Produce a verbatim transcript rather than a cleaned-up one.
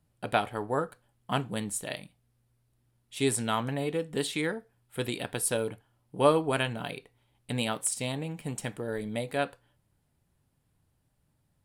about her work on Wednesday. She is nominated this year for the episode Whoa, What a Night in the Outstanding Contemporary Makeup